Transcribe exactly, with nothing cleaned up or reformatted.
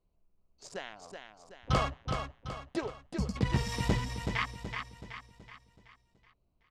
Sound. Sound. Sound. Uh, uh, uh, do it. Do it.